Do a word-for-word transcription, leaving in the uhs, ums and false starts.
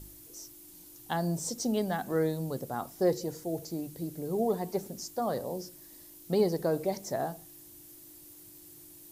And sitting in that room with about thirty or forty people who all had different styles, me as a go-getter,